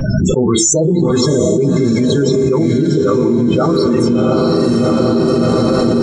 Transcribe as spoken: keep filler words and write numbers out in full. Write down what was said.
Over seventy percent of LinkedIn users don't visit other leading job sites.